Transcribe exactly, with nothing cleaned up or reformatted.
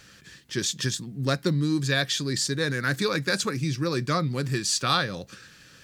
Just just let the moves actually sit in. And I feel like that's what he's really done with his style.